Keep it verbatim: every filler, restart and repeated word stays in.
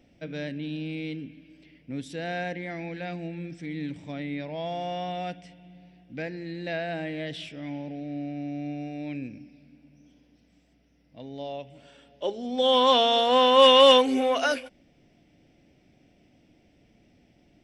بنين نسارع لهم في الخيرات بل لا يشعرون. الله الله أكبر.